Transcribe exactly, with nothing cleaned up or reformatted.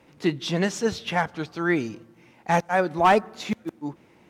to Genesis chapter three, as I would like to